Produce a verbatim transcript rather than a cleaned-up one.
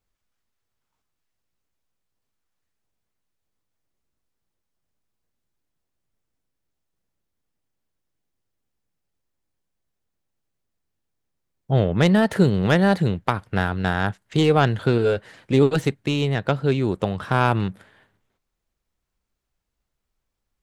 โอ้ไม่น่าถึงไม่น่าถึงปากน้ำนะพี่วันคือริเวอร์ซิตี้เนี่ยก็คืออยู่ตรงข้าม